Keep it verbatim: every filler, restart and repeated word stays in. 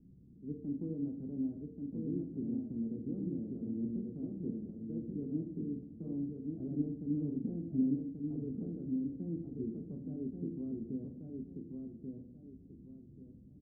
Występuje na terenach, występuje na terenach w naszym regionie, ale nie tylko, że zbiorniki są elementem niezbędnym, aby chociaż najczęściej poprawić sytuację